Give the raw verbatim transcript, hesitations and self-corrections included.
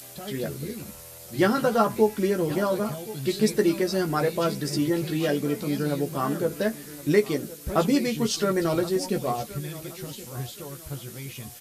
Tree algorithm. यहाँ तक आपको क्लियर हो गया होगा कि किस तरीके से हमारे पास डिसीजन ट्री एल्गोरिथम जो है वो काम करता है, लेकिन अभी भी कुछ टर्मिनोलॉजीज के बाद